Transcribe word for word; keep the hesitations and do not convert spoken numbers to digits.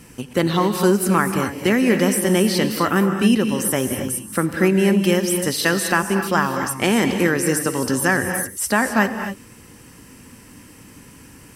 Then Whole Foods Market. They're your destination for unbeatable savings. From premium gifts to show-stopping flowers and irresistible desserts. Start by...